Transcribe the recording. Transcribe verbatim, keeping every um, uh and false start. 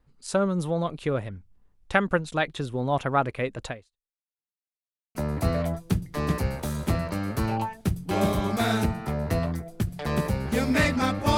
Sermons will not cure him. Temperance lectures will not eradicate the taste.